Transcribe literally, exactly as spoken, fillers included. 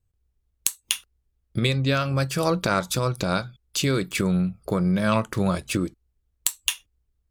Min dyang macol tar col tar tye ocung kun neno tung acuc.